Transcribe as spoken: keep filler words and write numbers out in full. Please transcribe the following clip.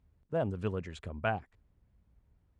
Then the villagers come back.